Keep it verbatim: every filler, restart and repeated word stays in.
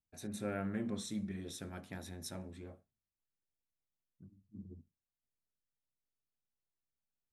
Nel senso è a me impossibile questa macchina senza musica.